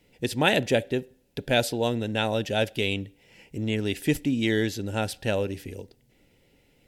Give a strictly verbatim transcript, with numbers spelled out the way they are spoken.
It's my objective to pass along the knowledge I've gained in nearly fifty years in the hospitality field.